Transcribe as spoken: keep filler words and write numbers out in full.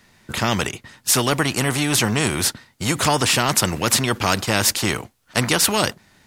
comedy, celebrity interviews, or news, you call the shots on what's in your podcast queue. And guess what?